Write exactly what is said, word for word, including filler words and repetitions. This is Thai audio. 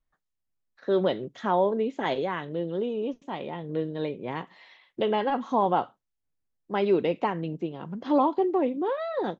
คือเหมือนเขานิสัยอย่างหนึ่งลี่นิสัยอย่างหนึ่งอะไรอย่างเงี้ยดังนั้นอะพอแบบมาอยู่ด้วยกันจริงๆอะมันทะเลาะกันบ่อยมาก